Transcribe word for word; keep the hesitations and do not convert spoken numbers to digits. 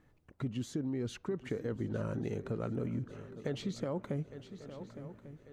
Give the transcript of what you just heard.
Could you send me a scripture every now and then? Because I know you. And she said, okay. And she said, okay, okay.